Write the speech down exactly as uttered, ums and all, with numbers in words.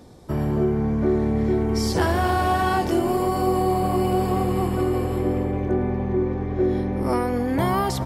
Sadu, on nos